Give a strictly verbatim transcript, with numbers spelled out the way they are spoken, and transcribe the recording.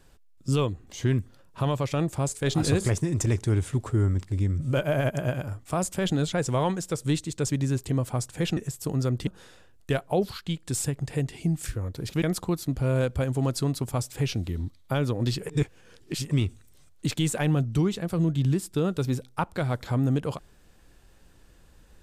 So. Schön. Haben wir verstanden? Fast Fashion ist... Hast du gleich eine intellektuelle Flughöhe mitgegeben. Äh, Fast Fashion ist scheiße. Warum ist das wichtig, dass wir dieses Thema Fast Fashion ist zu unserem Thema der Aufstieg des Secondhand hinführt? Ich will ganz kurz ein paar, paar Informationen zu Fast Fashion geben. Also, und ich... ich, ich, ich gehe es einmal durch, einfach nur die Liste, dass wir es abgehakt haben, damit auch